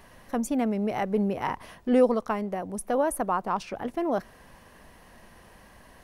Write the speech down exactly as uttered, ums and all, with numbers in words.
خمسين من مئة بالمئة ليغلق عند مستوى سبعة عشر ألفا